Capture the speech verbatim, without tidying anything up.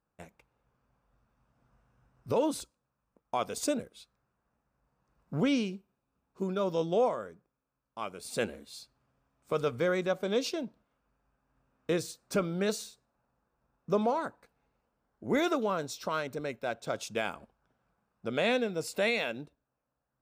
Those are the sinners. We who know the Lord are the sinners. For the very definition is to miss the mark. We're the ones trying to make that touchdown. The man in the stand